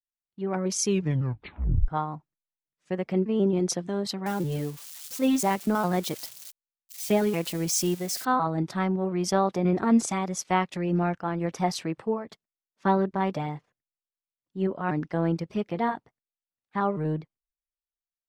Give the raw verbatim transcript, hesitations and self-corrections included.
You are receiving a call. For the convenience of those around you, please acknowledge it. Failure to receive this call in time will result in an unsatisfactory mark on your test report, followed by death. You aren't going to pick it up. How rude.